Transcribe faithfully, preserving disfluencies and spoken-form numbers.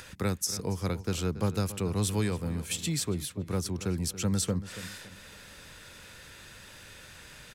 prac o charakterze badawczo-rozwojowym w ścisłej współpracy uczelni z przemysłem.